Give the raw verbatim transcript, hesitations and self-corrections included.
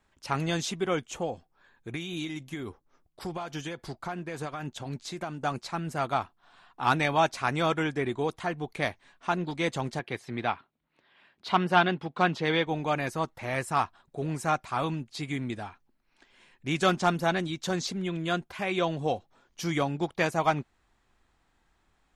작년 십일월 초 리 일규 쿠바 주재 북한 대사관 정치 담당 참사가 아내와 자녀를 데리고 탈북해 한국에 정착했습니다. 참사는 북한 재외공관에서 대사, 공사 다음 직위입니다. 리 전 참사는 이천십육 년 태영호 주 영국 대사관